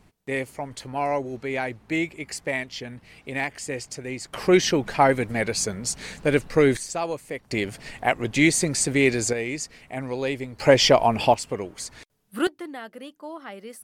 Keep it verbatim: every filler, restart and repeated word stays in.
There from tomorrow will be a big expansion in access to these crucial COVID medicines that have proved so effective at reducing severe disease and relieving pressure on hospitals. वृद्ध नागरिक को high risk